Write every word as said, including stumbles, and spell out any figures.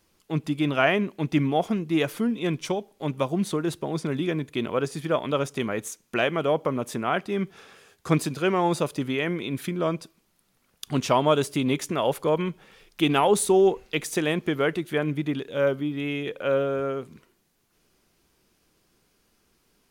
und die gehen rein und die machen, die erfüllen ihren Job und warum soll das bei uns in der Liga nicht gehen? Aber das ist wieder ein anderes Thema. Jetzt bleiben wir da beim Nationalteam, konzentrieren wir uns auf die W M in Finnland und schauen wir, dass die nächsten Aufgaben genauso exzellent bewältigt werden wie die, äh, wie die äh,